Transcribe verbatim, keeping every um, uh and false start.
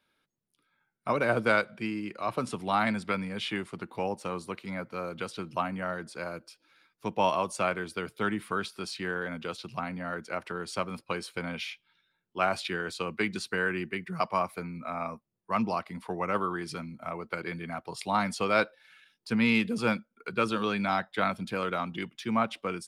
I would add that the offensive line has been the issue for the Colts. I was looking at the adjusted line yards at Football Outsiders. They're thirty-first this year in adjusted line yards after a seventh place finish last year. So a big disparity, big drop off in uh, run blocking for whatever reason uh, with that Indianapolis line. So that to me doesn't, it doesn't really knock Jonathan Taylor down too much, but it's